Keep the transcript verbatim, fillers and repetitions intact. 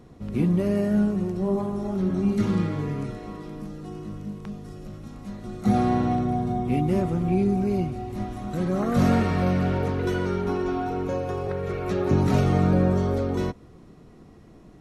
You never wanna leave me. You never knew me at all.